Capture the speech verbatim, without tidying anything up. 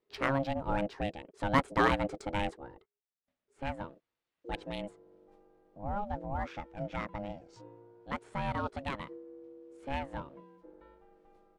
challenging or intriguing. So let's dive into today's word, Seizo, which means world of worship in Japanese. Let's say it all together, Seizo.